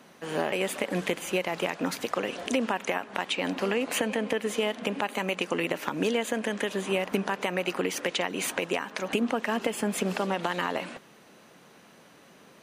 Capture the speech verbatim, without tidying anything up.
Este întârzierea diagnosticului din partea pacientului, sunt întârzieri, din partea medicului de familie sunt întârzieri, din partea medicului specialist pediatru. Din păcate sunt simptome banale.